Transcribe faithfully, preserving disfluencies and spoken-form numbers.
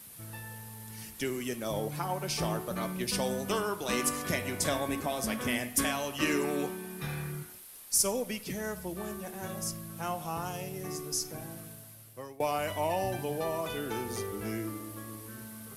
Do you know how to sharpen up your shoulder blades? Can you tell me, cause I can't tell you? So be careful when you ask, how high is the sky? Or why all the water is blue?